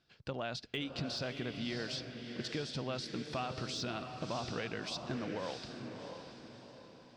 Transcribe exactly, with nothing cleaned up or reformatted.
the last eight consecutive years, which goes to less than five percent of operators in the world.